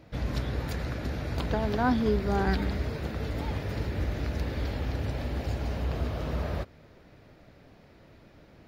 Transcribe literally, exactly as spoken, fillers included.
Talahiban.